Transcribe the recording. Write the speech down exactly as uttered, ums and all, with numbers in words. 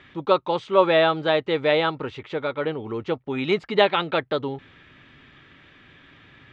तुका कसलो व्यायाम जाय तें व्यायाम प्रशिक्षकाकडेन उलोवचे पयलींच कित्याक आंग काडटा तूं?